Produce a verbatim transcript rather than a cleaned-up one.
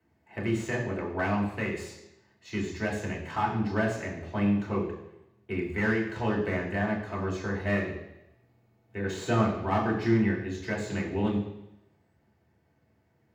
heavy-set with a round face. She is dressed in a cotton dress and plain coat. A vari-colored bandana covers her head. Their son, Robert Junior, is dressed in a woolen